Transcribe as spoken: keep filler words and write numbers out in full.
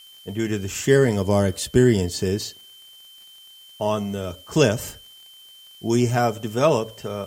and due to the sharing of our experiences on the cliff, we have developed uh,